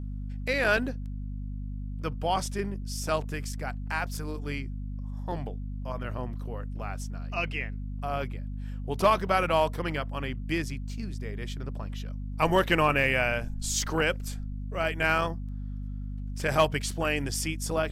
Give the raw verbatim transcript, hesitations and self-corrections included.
And the Boston Celtics got absolutely humbled on their home court last night. Again. Again. We'll talk about it all coming up on a busy Tuesday edition of The Plank Show. I'm working on a uh, script right now to help explain the seat selection.